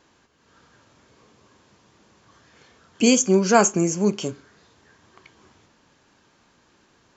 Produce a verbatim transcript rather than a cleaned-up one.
песни ужасные звуки